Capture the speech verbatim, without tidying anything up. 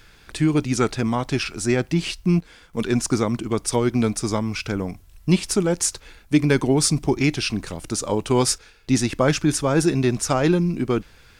Lektüre dieser thematisch sehr dichten und insgesamt überzeugenden Zusammenstellung. Nicht zuletzt wegen der großen poetischen Kraft des Autors, die sich beispielsweise in den Zeilen über